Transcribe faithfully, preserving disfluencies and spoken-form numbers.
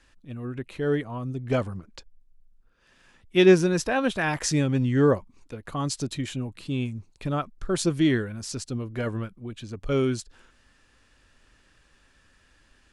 in order to carry on the government. It is an established axiom in Europe that a constitutional king cannot persevere in a system of government which is opposed